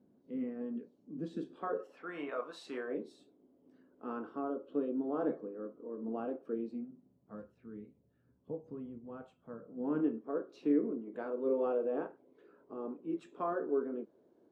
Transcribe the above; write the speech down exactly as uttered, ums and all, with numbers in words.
And this is part three of a series on how to play melodically, or, or melodic phrasing, part three. Hopefully you watched part one and part two and you got a little out of that. Um, each part we're going to